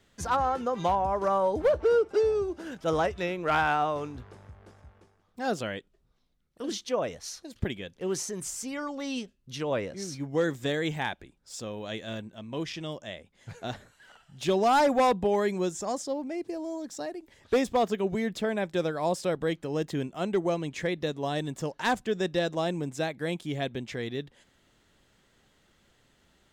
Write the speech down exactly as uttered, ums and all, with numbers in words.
On the morrow, woo-hoo-hoo, the lightning round. That was all right. It was joyous. It was pretty good. It was sincerely joyous. You, you were very happy, so I, an emotional A. Uh, July, while boring, was also maybe a little exciting. Baseball took a weird turn after their All-Star break that led to an underwhelming trade deadline until after the deadline when Zach Greinke had been traded.